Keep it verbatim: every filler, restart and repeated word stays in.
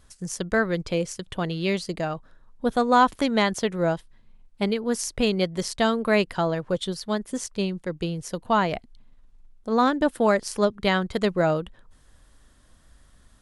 and suburban taste of twenty years ago, with a lofty mansard roof, and it was painted the stone-gray color which was once esteemed for being so quiet. The lawn before it sloped down to the road,